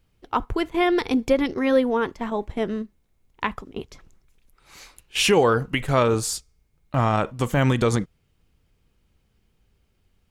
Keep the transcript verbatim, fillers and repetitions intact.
up with him and didn't really want to help him acclimate. Sure, because uh, the family doesn't